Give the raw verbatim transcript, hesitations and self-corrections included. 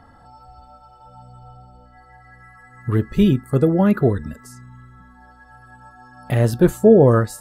Repeat for the y coordinates. As before,